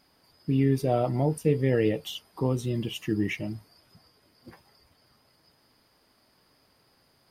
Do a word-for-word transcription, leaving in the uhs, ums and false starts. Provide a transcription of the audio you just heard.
We use a multivariate Gaussian distribution.